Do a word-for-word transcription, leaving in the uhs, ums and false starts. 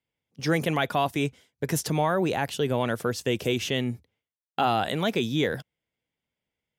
drinking my coffee because tomorrow we actually go on our first vacation uh, in like a year.